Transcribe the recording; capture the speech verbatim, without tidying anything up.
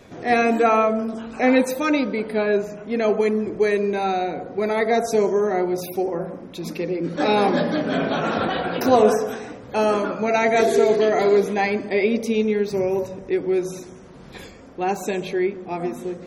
And um, and it's funny because, you know, when when uh, when I got sober, I was four. Just kidding. Um, close. Um, when I got sober, I was nine, eighteen years old. It was last century, obviously.